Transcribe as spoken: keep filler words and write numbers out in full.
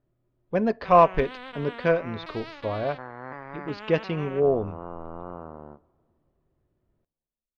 When the carpet and the curtains caught fire, it was getting warm.